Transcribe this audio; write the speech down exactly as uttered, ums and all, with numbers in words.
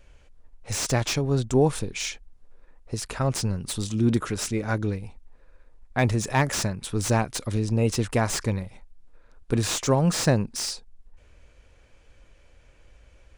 His stature was dwarfish, his countenance was ludicrously ugly, and his accent was that of his native Gascony, but his strong sense